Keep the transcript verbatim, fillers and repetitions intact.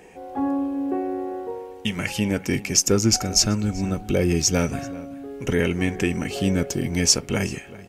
Imagínate que estás descansando en una playa aislada. Realmente imagínate en esa playa.